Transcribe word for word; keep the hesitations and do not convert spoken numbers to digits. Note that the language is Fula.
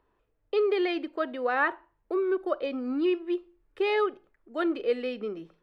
inde leydi Côte d'Ivoire ummi ko e ñiiɓi keewɗi gondi e leydi ndi